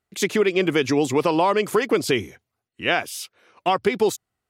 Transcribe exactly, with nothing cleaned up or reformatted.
executing individuals with alarming frequency. Yes, our people